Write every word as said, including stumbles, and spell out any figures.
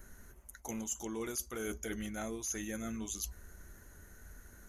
Con los colores predeterminados se llenan los espacios.